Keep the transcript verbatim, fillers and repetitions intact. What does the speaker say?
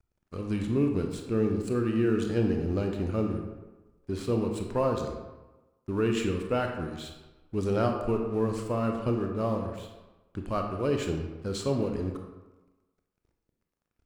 of these movements during the thirty years ending in nineteen hundred is somewhat surprising. The ratio of factories with an output worth five hundred dollars to population has somewhat increased.